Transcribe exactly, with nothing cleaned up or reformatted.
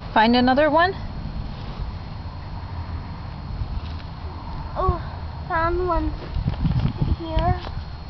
Find another one? Oh, found one here.